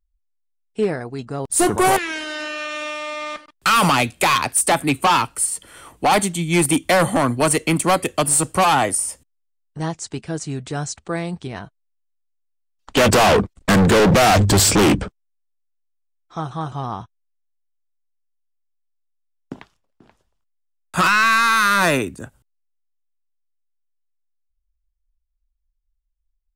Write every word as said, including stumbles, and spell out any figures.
Here we go. Surprise! Oh my god, Stephanie Fox! Why did you use the air horn? Was it interrupted of the surprise? That's because you just pranked ya. Get out, and go back to sleep. Ha ha ha. Hide!